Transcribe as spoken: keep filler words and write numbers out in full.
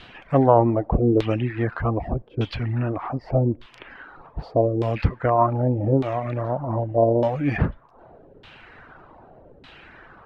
اللهم كن لوليك الحجة بن الحسن صلواتك عليه وعلى آبائه